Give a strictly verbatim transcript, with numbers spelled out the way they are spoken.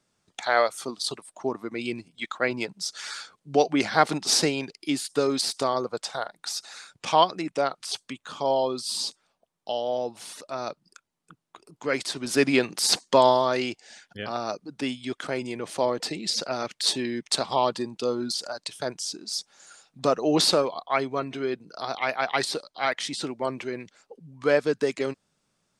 powerful sort of quarter of a million Ukrainians. What we haven't seen is those style of attacks. Partly that's because of uh, greater resilience by yeah. uh, the Ukrainian authorities uh, to to harden those uh, defenses. But also, I wondering, I, I, I, I actually sort of wondering whether they're going